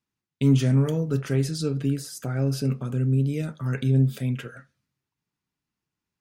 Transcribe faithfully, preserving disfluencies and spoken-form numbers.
In general, the traces of these styles in other media are even fainter.